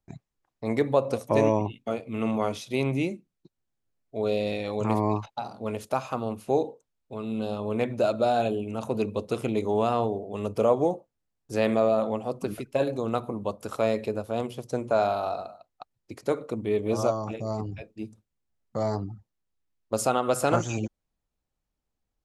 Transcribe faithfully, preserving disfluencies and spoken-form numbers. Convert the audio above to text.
نجيب بطيختين اه. من ام عشرين دي و... اه. ونفتحها ونفتحها من فوق ون... ونبدأ بقى ناخد البطيخ اللي جواها ونضربه زي ما بقى، ونحط فيه تلج وناكل بطيخية كده، فاهم؟ شفت انت تيك توك بي- بيظهر اه عليه فاهم. الفيديوهات دي. فاهم. بس انا بس انا حاسس.